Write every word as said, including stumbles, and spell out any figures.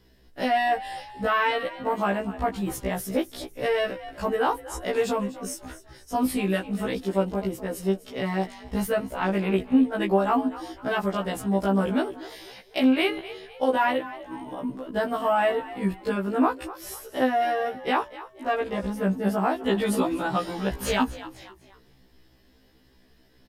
eh, der man har en partispesifikk eh, kandidat, eller sånn, sannsynligheten for å ikke få en partispesifikk eh, president er veldig liten, men det går an, men det er fortsatt det som måtte er normen. Eller, og der den har utøvende makt, eh, ja, det er vel det presidenten i U S A har. Det er du som har googlet. Ja.